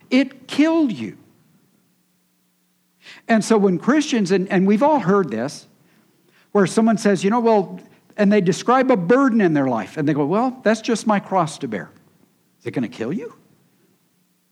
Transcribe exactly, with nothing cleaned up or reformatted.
It killed you. And so when Christians, and, and we've all heard this, where someone says, you know, well, and they describe a burden in their life, and they go, well, that's just my cross to bear. Is it going to kill you?